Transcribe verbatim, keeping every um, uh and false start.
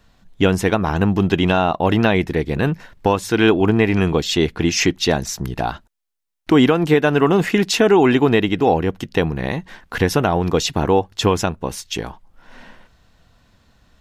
연세가 많은 분들이나 어린아이들에게는 버스를 오르내리는 것이 그리 쉽지 않습니다. 또 이런 계단으로는 휠체어를 올리고 내리기도 어렵기 때문에 그래서 나온 것이 바로 저상버스죠.